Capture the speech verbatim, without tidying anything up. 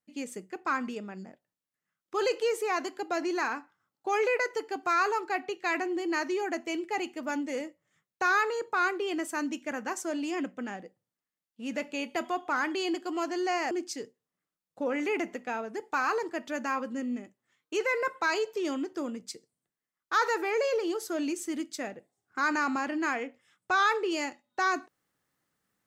புலிகேசிக்கு பாண்டிய மன்னர். புலிகேசி அதுக்கு பதிலா கொள்ளிடத்துக்கு பாலம் கட்டி கடந்து நதியோட தென்கரைக்கு வந்து தானே பாண்டியனை சந்திக்கிறதா சொல்லி அனுப்புனாரு. இத கேட்டப்போ பாண்டியனுக்கு முதல்ல கொள்ளிடத்துக்காவது பாலம் கட்டுறதாவதுன்னு இதென்ன பைத்தியம்னு தோணுச்சு. அத வெளியிலையும் சொல்லி சிரிச்சாரு. ஆனா மறுநாள் பாண்டியன் தான்